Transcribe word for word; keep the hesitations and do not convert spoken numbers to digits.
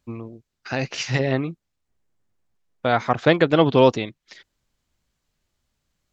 إنه حاجة كده يعني. فحرفيا جاب لنا بطولات يعني.